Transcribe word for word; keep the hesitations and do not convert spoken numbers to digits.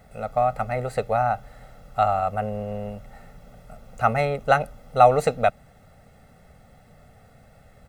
แล้วก็ทำให้รู้สึกว่าเอ่อมันทำให้ร่างเรารู้สึกแบบ